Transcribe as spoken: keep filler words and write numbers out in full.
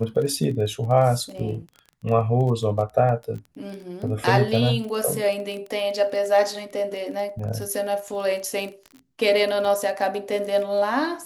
muito parecido, é churrasco, Sim. um arroz, uma batata. Uhum. A língua né? você ainda entende, apesar de não entender, né? É. Se você não é fluente, você, querendo ou não, você acaba entendendo lá